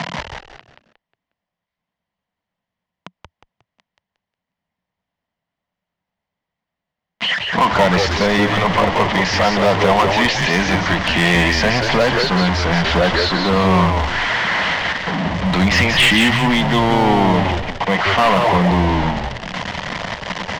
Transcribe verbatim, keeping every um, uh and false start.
Pô, cara, isso daí, quando eu paro pra pensar, me dá até uma tristeza, porque isso é reflexo, né? Isso é reflexo do, do incentivo e do... como é que fala? Quando